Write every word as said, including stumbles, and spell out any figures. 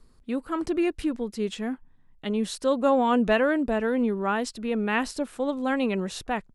You come to be a pupil teacher, and you still go on better and better, and you rise to be a master full of learning and respect.